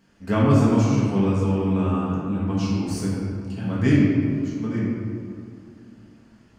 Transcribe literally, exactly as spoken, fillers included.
גם זה משהו שיכול לעזור למה שהוא עושה. מדהים, פשוט מדהים.